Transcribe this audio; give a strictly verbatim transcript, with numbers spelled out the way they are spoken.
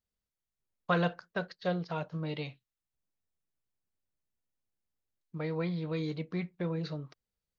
पलक तक चल साथ मेरे। भाई वही वही रिपीट पे वही सुनता